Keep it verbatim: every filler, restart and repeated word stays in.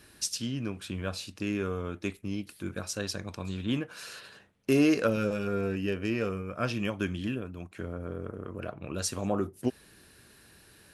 STI, donc c'est l'université euh, technique de Versailles Saint-Quentin-en-Yvelines. Et euh, il y avait euh, ingénieur deux mille. Donc euh, voilà, bon, là c'est vraiment le